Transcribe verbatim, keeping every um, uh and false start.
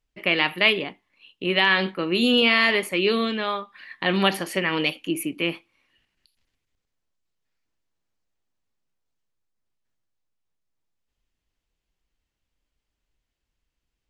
de la playa y daban comida, desayuno, almuerzo, cena, una exquisitez.